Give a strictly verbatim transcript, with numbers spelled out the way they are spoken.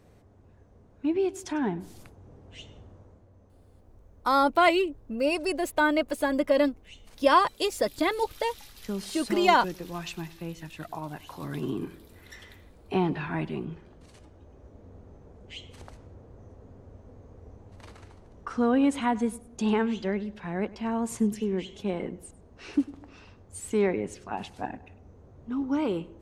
Maybe it's time. हाँ भाई, मैं भी दस्ताने पसंद करंग। क्या ये सच्चै मुफ्त है? शुक्रिया। Feels so good to wash my face after all that chlorine and hiding. Chloe has had this damn dirty pirate towel since we were kids. Serious flashback. No way.